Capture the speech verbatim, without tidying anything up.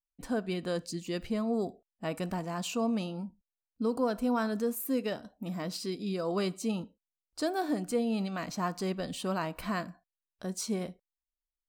特别的直觉偏误来跟大家说明。如果听完了这四个你还是意犹未尽，真的很建议你买下这本书来看，而且